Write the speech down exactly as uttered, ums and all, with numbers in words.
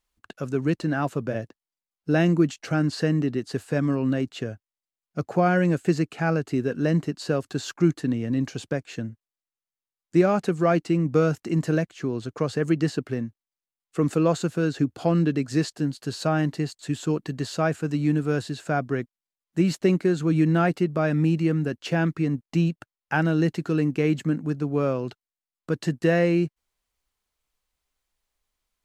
of the written alphabet, language transcended its ephemeral nature, acquiring a physicality that lent itself to scrutiny and introspection. The art of writing birthed intellectuals across every discipline, from philosophers who pondered existence to scientists who sought to decipher the universe's fabric. These thinkers were united by a medium that championed deep, analytical engagement with the world. But today,